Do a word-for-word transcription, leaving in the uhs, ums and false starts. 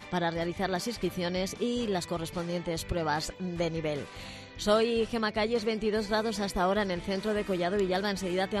para realizar las inscripciones y las correspondientes pruebas de nivel. Soy Gema Calles, veintidós grados hasta ahora en el centro de Collado Villalba. Enseguida te